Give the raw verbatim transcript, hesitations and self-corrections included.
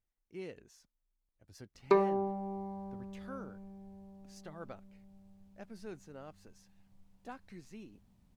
is episode ten, The Return of Starbuck. Episode synopsis. Doctor Z